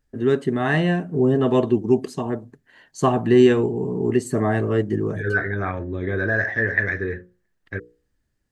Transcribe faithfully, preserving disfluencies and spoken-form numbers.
دلوقتي معايا، وهنا برضو جروب صاحب صاحب ليا و... ولسه معايا لغاية دلوقتي. جدع جدع والله جدع، لا لا، حلو حلو الحته دي. حلو.